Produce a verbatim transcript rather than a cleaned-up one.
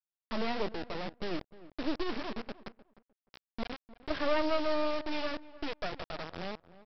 跳ね上げていただき、早めの振りがついたところもね、